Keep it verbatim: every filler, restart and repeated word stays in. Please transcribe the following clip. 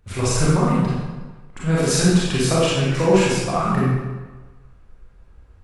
I've lost her mind. To have assent to such an atrocious bargain.